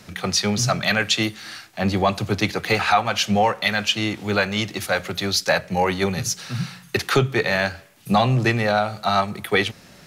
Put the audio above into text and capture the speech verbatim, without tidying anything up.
and consume mm-hmm. some energy, and you want to predict, okay, how much more energy will I need if I produce that more units? Mm-hmm. It could be a non-linear um, equation.